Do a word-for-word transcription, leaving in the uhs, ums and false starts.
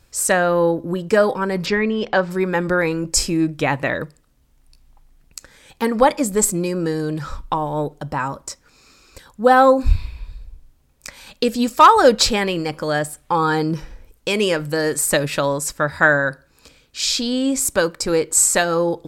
So we go on a journey of remembering together. And what is this new moon all about? Well, if you follow Chani Nicholas on any of the socials for her, she spoke to it so